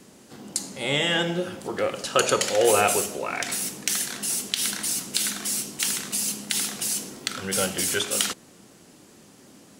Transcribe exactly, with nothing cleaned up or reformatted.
And we're going to touch up all that with black. And we're going to do just a